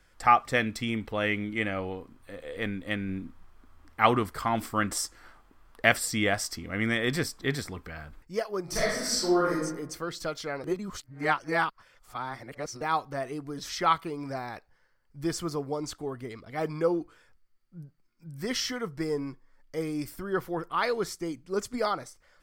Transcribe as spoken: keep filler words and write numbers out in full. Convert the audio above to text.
top ten team playing, you know, in in out of conference F C S team. I mean, it just it just looked bad. Yeah, when Texas scored its, its first touchdown, yeah, yeah, fine. I guess doubt that it was shocking that this was a one score game. Like I know this should have been a three or four. Iowa State. Let's be honest.